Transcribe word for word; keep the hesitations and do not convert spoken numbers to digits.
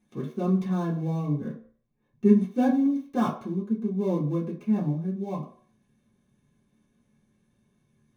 for some time longer, then suddenly stopped to look at the road where the camel had walked.